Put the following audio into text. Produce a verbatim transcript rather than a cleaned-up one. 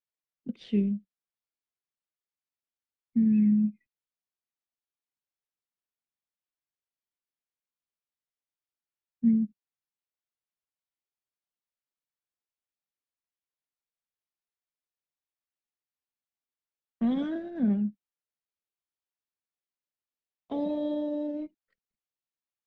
그치. 음. 음. 아. 어.